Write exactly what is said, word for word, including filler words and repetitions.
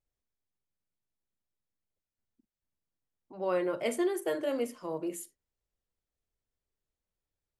Bueno, ese no está entre mis hobbies.